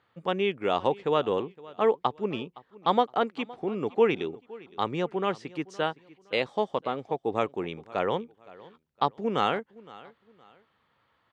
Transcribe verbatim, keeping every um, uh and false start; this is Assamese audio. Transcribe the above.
কোম্পানীৰ গ্ৰাহক সেৱা দল আৰু আপুনি আমাক আনকি ফোন নকৰিলেও আমি আপোনাৰ চিকিৎসা এশ শতাংশ কভাৰ কৰিম কাৰণ আপোনাৰ